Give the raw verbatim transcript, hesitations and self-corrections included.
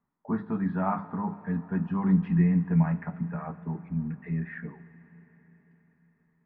Questo disastro è il peggior incidente mai capitato in un airshow.